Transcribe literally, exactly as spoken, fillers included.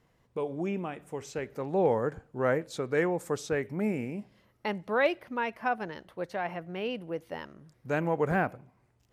But we might forsake the Lord, right? So they will forsake me. And break my covenant, which I have made with them. Then what would happen?